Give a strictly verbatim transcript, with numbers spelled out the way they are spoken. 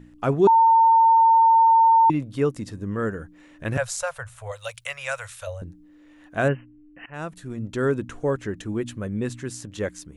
I would plead guilty to the murder and have suffered for it like any other felon, as have to endure the torture to which my mistress subjects me.